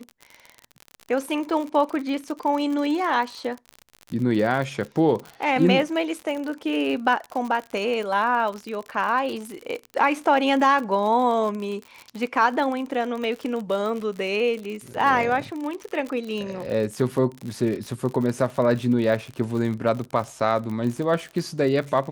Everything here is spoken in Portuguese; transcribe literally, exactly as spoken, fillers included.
Eu sinto um pouco disso com Inuyasha. Inuyasha, pô... É, Inu... mesmo eles tendo que ba- combater lá os yokais, a historinha da Agome, de cada um entrando meio que no bando deles. É... Ah, eu acho muito tranquilinho. É, se eu for, se, se eu for começar a falar de Inuyasha, que eu vou lembrar do passado, mas eu acho que isso daí é papo